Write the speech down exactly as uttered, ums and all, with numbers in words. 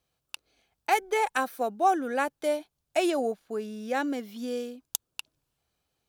Ede afɔ bɔlu la te eye wòƒoe yi yame vie.